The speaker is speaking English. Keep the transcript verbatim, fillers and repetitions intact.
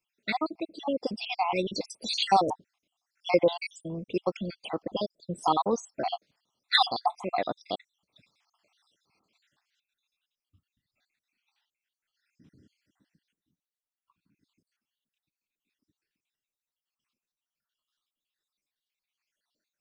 I don't think you need to do that. You just show your dance and people can interpret it themselves, but I don't know, that's how I look at it.